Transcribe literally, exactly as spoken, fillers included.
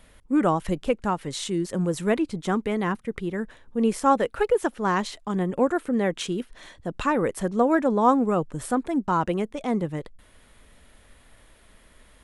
Rudolph had kicked off his shoes and was ready to jump in after Peter when he saw that, quick as a flash, on an order from their chief, the pirates had lowered a long rope with something bobbing at the end of it.